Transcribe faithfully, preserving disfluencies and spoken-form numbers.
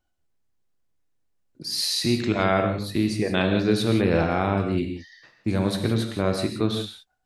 Sí, claro, sí, Cien años de soledad y digamos que los clásicos.